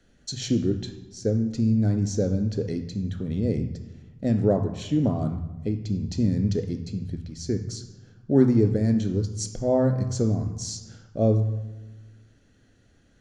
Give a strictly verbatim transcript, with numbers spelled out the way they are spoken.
to Schubert, seventeen ninety-seven to eighteen twenty-eight, and Robert Schumann, eighteen ten to eighteen fifty-six, were the evangelists par excellence of